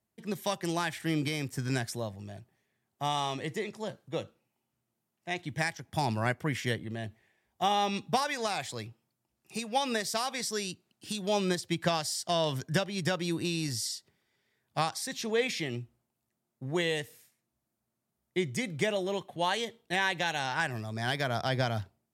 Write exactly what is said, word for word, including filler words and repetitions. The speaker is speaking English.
taking the fucking live stream game to the next level, man. Um, it didn't clip. Good. Thank you, Patrick Palmer. I appreciate you, man. Um, Bobby Lashley, he won this. Obviously, he won this because of W W E's uh, situation with, it did get a little quiet. And I gotta, I don't know, man. I gotta, I gotta,